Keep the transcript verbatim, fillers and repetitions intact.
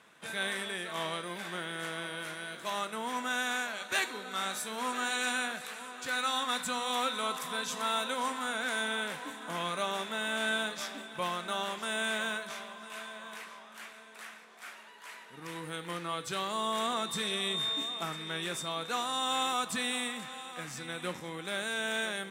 خیلی آرومه خانومه بگو معصومه کرامت و لطفش معلومه آرامش با نامش روح مناجاتی عمه ساداتی اذن دخول